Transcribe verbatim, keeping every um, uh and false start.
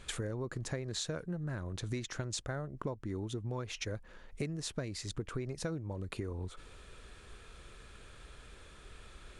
atmosphere will contain a certain amount of these transparent globules of moisture in the spaces between its own molecules.